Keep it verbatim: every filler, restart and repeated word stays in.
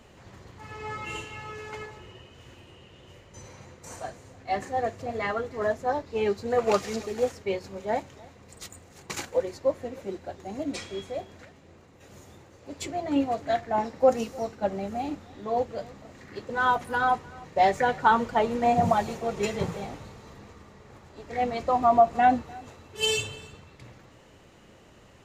बस ऐसा रखें लेवल थोड़ा सा कि उसमें वाटरिंग के लिए स्पेस हो जाए। और इसको फिर फिल कर देंगे मिट्टी से। कुछ भी नहीं होता प्लांट को रिपोर्ट करने में। लोग इतना अपना पैसा खाम खाई में माली को दे देते हैं, इतने में तो हम अपना